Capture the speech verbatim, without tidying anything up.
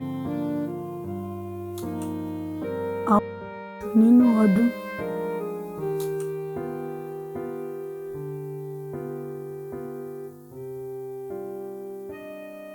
Nínú ọdún.